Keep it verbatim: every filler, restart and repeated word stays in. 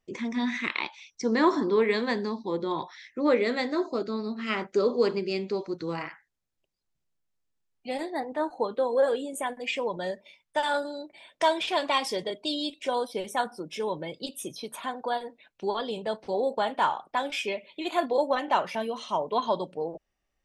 看看海，就没有很多人文的活动。如果人文的活动的话，德国那边多不多啊？人文的活动，我有印象的是，我们刚刚上大学的第一周，学校组织我们一起去参观柏林的博物馆岛。当时，因为它的博物馆岛上有好多好多博物